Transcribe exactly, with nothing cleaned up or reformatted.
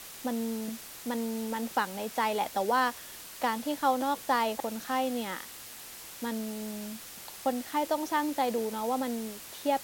มันมันมันฝังในใจแหละแต่ว่าการที่เขานอกใจคนไข้เนี่ยมันคนไข้ต้องชั่งใจดูเนาะว่ามันเทียบ